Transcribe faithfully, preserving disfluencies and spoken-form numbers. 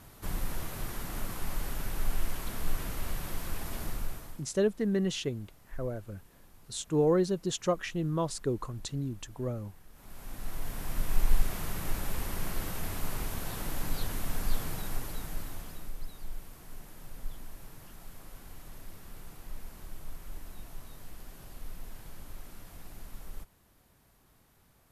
Instead of diminishing, however, the stories of destruction in Moscow continued to grow.